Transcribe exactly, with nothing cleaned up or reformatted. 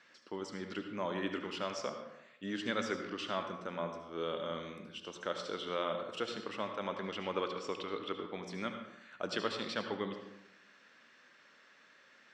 powiedzmy jej, no, jej drugą szansę. I już nieraz jakby poruszałem ten temat w um, Sztoskaście, że wcześniej poruszałem temat, jak możemy oddawać osocze, żeby pomóc innym, a dzisiaj właśnie chciałem pogłębić